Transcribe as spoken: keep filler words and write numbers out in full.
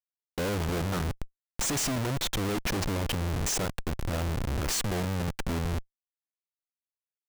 Um, Sissy went to Rachel's lodging and sat with um, a small room.